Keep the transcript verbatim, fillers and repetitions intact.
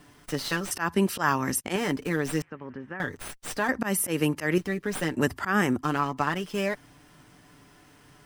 To show-stopping flowers and irresistible desserts, start by saving thirty-three percent with Prime on all body care